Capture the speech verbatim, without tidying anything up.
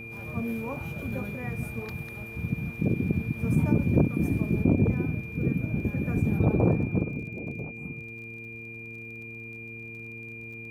O miłości do Kresów zostały tylko wspomnienia, które były przekazywane.